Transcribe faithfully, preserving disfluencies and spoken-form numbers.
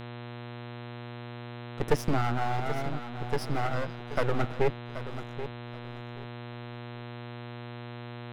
بتسمع بتسمع ألو مكفي